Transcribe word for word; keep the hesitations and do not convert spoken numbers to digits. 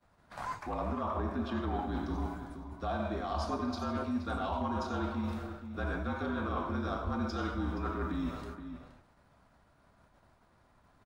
వాళ్ళందరూ ఆ ప్రయత్నం చేయడం ఒక ఎత్తు, దాన్ని ఆస్వాదించడానికి, దాన్ని ఆహ్వానించడానికి, దాన్ని ఎందాకని నేను అభినందన ఆహ్వానించడానికి ఉన్నటువంటి